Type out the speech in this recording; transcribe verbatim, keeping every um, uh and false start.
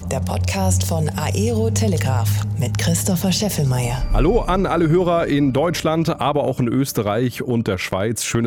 Der Podcast von Aero Telegraph mit Christopher Scheffelmeier. Hallo an alle Hörer in Deutschland, aber auch in Österreich und der Schweiz. Schön,